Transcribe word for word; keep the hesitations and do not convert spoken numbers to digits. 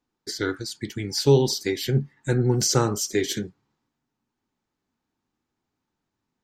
Service between Seoul Station and Munsan Station.